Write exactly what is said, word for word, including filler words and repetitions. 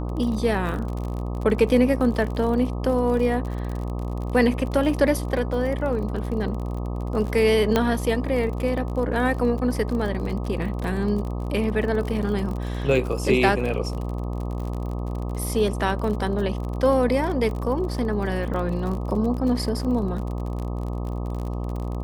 y ya. Porque tiene que contar toda una historia. Bueno, es que toda la historia se trató de Robin al final. Aunque nos hacían creer que era por, ah, ¿cómo conocí a tu madre? Mentira, están, es verdad lo que dijeron los hijos. Lo dijo, sí, estaba, tiene razón. Sí, él estaba contando la historia de cómo se enamoró de Robin, ¿no? Cómo conoció a su mamá.